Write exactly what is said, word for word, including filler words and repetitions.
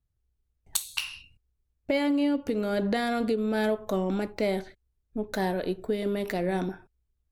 Pe angeo piŋo dano gimaro kongo matek mukato i kwer me karama.